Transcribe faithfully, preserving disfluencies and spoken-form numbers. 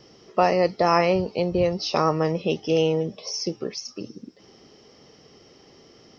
By a dying Indian shaman, he gained super speed.